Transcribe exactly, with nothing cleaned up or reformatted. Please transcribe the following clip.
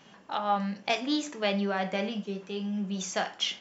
um at least when you are delegating research